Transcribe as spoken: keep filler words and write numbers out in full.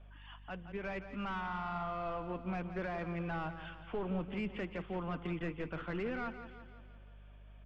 отбирать на... Вот мы отбираем и на форму тридцать, а форма тридцать это холера.